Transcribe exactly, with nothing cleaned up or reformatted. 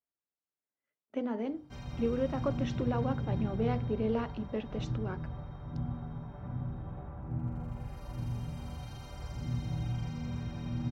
Dena den, liburuetako testu lauak baino hobeak direla hipertestuak.